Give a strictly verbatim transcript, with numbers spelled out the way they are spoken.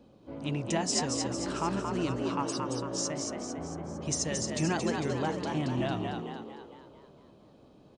And he does so comically impossible to say. He says, "Do not let your left hand know."